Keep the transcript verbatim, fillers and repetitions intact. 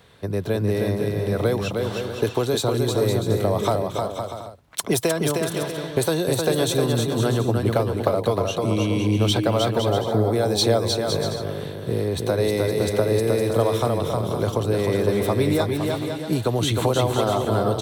de tren de, de, de Reus, después de salir de, de, de trabajar. Este año, este año, este, este año ha sido un, un año complicado para todos y no se acabará como, como hubiera deseado. Eh, estaré, estaré, estaré trabajando lejos de, de mi familia y como si fuera una, una noche